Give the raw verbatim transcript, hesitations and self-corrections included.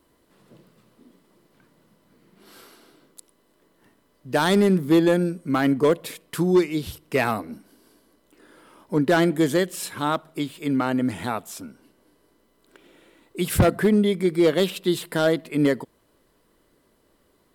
Deinen Willen, mein Gott, tue ich gern, und dein Gesetz hab ich in meinem Herzen. Ich verkündige Gerechtigkeit in der